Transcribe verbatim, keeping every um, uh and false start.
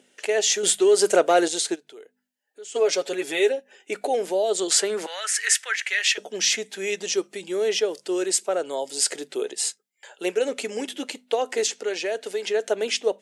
podcast Os doze Trabalhos do Escritor. Eu sou a J. Oliveira e, com voz ou sem voz, esse podcast é constituído de opiniões de autores para novos escritores. Lembrando que muito do que toca este projeto vem diretamente do